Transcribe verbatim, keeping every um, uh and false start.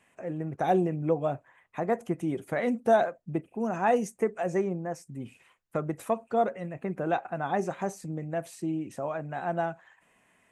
اللي متعلم لغة، حاجات كتير. فانت بتكون عايز تبقى زي الناس دي، فبتفكر انك انت لا، انا عايز احسن من نفسي، سواء ان انا